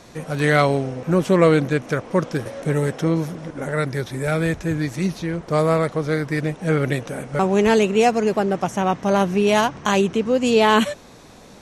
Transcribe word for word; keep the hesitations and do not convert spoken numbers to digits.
Ha llegado no solamente el transporte, pero esto, la grandiosidad de este edificio, todas las cosas que tiene, es bonita. Una buena alegría porque cuando pasabas por las vías, ahí te podías